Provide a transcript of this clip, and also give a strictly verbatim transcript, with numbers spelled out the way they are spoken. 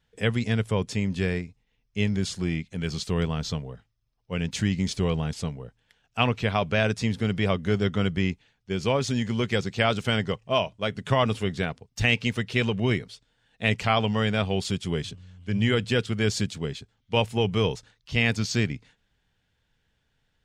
Every N F L team, Jay, in this league, and there's a storyline somewhere or an intriguing storyline somewhere. I don't care how bad a team's going to be, how good they're going to be. There's always something you can look at as a casual fan and go, oh, like the Cardinals, for example, tanking for Caleb Williams and Kyler Murray in that whole situation. The New York Jets with their situation. Buffalo Bills, Kansas City.